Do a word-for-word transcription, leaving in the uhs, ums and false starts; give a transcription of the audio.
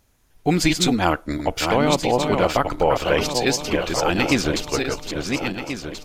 Um sich zu merken, ob Steuerbord oder Backbord rechts ist, gibt es eine Eselsbrücke.